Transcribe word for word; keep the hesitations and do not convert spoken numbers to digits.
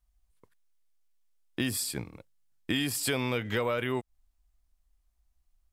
Истинно, истинно говорю,